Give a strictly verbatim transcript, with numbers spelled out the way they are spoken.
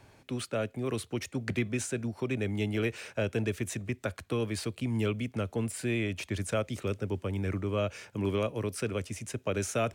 státního rozpočtu, kdyby se důchody neměnily. Ten deficit by takto vysoký měl být na konci čtyřicátých let, nebo paní Nerudová mluvila o roce dva tisíce padesát.